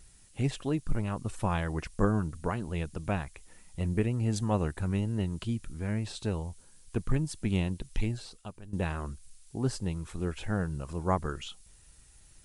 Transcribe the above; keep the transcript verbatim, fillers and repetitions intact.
hastily putting out the fire which burned brightly at the back, and bidding his mother come in and keep very still, the prince began to pace up and down, listening for the return of the robbers.